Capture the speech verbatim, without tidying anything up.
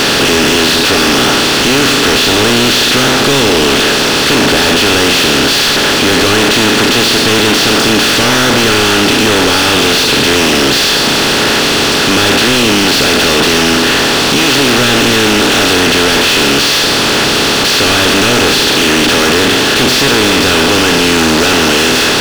in his drama. You've personally struck gold. Congratulations. You're going to participate in something far beyond your wildest dreams. My dreams, I told him, usually run in other directions. So I've noticed, he retorted, considering the woman you run with,